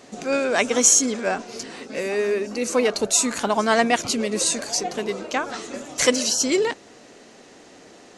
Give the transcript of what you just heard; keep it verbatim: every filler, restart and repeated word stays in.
peu agressive. Euh, des fois, il y a trop de sucre. Alors, on a l'amertume et le sucre, c'est très délicat, très difficile.